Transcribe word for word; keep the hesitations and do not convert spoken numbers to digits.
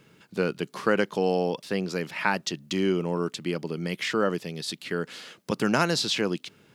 the the critical things they've had to do in order to be able to make sure everything is secure, but they're not necessarily